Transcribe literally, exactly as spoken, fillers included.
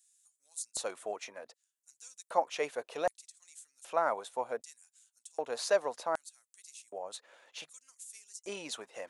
wasn't so fortunate, and though the cockchafer collected honey from the flowers for her dinner and told her several times how pretty she was, she could not feel at ease with him.